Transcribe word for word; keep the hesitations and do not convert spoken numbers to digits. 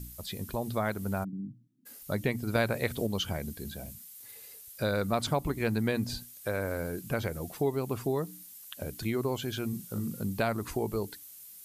en klantwaardebenadering. Maar ik denk dat wij daar echt onderscheidend in zijn. Uh, maatschappelijk rendement, uh, daar zijn ook voorbeelden voor. Uh, Triodos is een, een, een duidelijk voorbeeld.